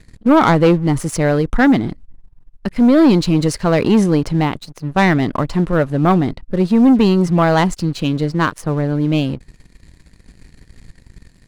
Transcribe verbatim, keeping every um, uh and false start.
nor are they necessarily permanent. A chameleon changes color easily to match its environment or temper of the moment, but a human being's more lasting change is not so readily made.